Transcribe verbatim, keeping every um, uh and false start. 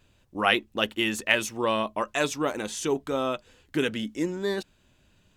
right? Like, is Ezra, are Ezra and Ahsoka going to be in this?